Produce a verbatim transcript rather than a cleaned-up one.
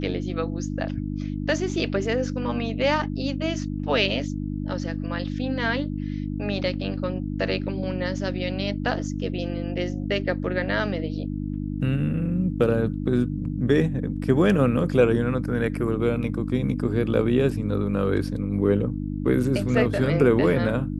que les iba a gustar. Entonces sí, pues esa es como mi idea. Y después, o sea, como al final, mira que encontré como unas avionetas que vienen desde Capurganá a Medellín. Mm, para, pues, ve, qué bueno, ¿no? Claro, y uno no tendría que volver a Necoclí ni coger la vía, sino de una vez en un vuelo. Pues es una opción re Exactamente, ajá. buena.